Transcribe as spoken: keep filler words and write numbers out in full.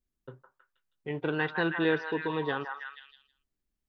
international players को तो मैं जानता